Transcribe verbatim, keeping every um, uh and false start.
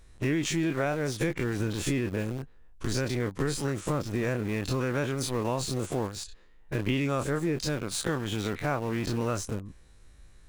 He retreated rather as victor than defeated men, presenting a bristling front to the enemy until their regiments were lost in the forest, and beating off every attempt of skirmishers or cavalry to molest them.